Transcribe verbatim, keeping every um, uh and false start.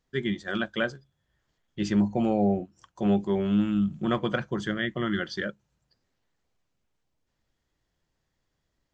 de que iniciaran las clases. Hicimos como, como que un- una que otra excursión ahí con la universidad.